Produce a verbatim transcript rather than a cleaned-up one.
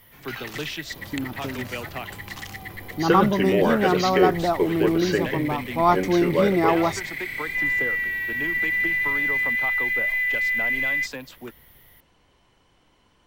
For delicious Taco Bell tacos. Na mambo mengine ambayo labda umeuliza kwamba kwa watu wengine au wasi the new big beef burrito from Taco Bell, just ninety-nine cents with